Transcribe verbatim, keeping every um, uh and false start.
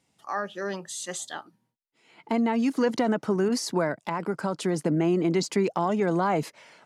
arguing system. And now you've lived on the Palouse, where agriculture is the main industry, all your life.